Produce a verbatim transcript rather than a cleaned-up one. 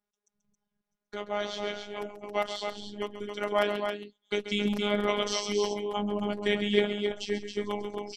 que baixes a un versió de treball que tingui relació amb la matèria objecte del curs.